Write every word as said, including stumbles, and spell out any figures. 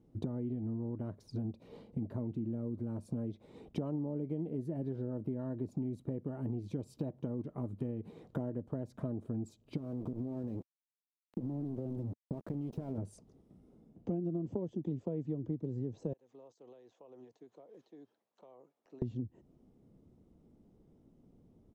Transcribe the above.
died in a road accident in County Louth last night. John Mulligan is editor of the Argus newspaper and he's just stepped out of the Garda press conference. John, good morning. Good morning, Brendan. What can you tell us? Brendan, unfortunately five young people, as you've said, have lost their lives following a two-car, a two-car collision